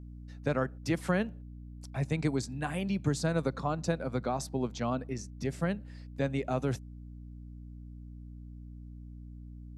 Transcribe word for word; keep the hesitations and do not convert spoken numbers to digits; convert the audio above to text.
that are different. I think it was ninety percent of the content of the Gospel of John is different than the other